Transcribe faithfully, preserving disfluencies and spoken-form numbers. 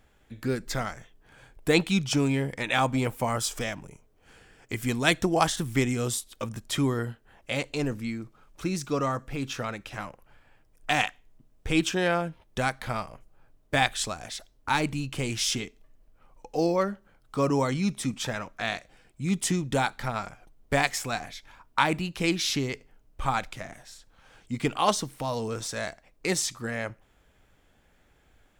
good time. Thank you, Junior and Albion Farms family. If you'd like to watch the videos of the tour and interview, please go to our Patreon account at patreon.com backslash IDK shit, or go to our YouTube channel at youtube.com backslash IDK shit podcast. You can also follow us at Instagram